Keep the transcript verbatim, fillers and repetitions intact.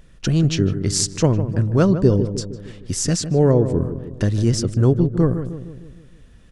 Stranger is strong and well built. He says moreover that he is of noble birth.